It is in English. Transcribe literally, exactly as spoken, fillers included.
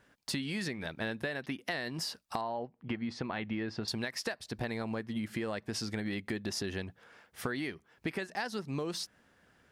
to using them. And then at the end, I'll give you some ideas of some next steps, depending on whether you feel like this is going to be a good decision for you. Because as with most